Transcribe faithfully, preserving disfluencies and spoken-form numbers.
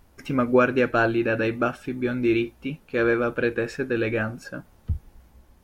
L'ultima guardia pallida dai baffi biondi ritti, che aveva pretese ed eleganza.